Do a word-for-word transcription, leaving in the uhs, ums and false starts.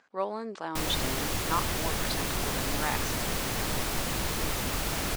Roland lounged in, not more presentable than the rest.